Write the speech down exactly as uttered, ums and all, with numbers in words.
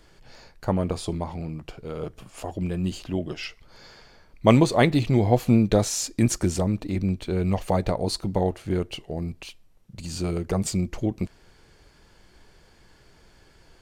kann man das so machen und äh, warum denn nicht? Logisch. Man muss eigentlich nur hoffen, dass insgesamt eben äh, noch weiter ausgebaut wird und diese ganzen toten